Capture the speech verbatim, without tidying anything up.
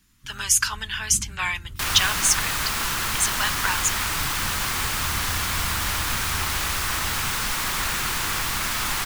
The most common host environment for JavaScript is a web browser.